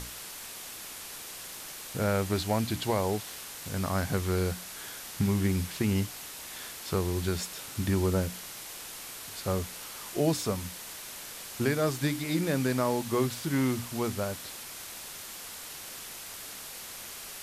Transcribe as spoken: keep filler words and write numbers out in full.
uh, verse one to twelve, and I have a moving thingy, so we'll just deal with that. So awesome. Let us dig in, and then I'll go through with that.